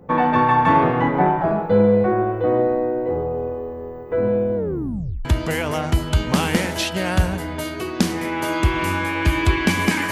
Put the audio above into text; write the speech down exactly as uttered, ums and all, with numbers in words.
Была маячня,